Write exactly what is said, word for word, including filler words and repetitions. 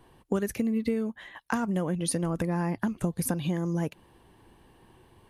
What does Kennedy do? I have no interest in no other guy. I'm focused on him. Like,